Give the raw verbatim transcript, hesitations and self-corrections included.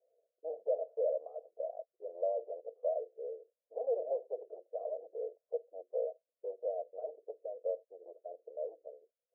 You've done a fair amount of that in large enterprises. One of the most difficult challenges for people is that ninety percent of digital transformation